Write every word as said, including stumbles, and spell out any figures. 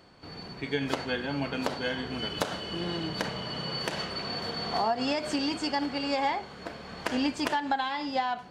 Chicken दो प्याज है, मटन दो प्याज इसमें डाल। और ये चिल्ली चिकन के लिए है, चिल्ली चिकन बनाएं या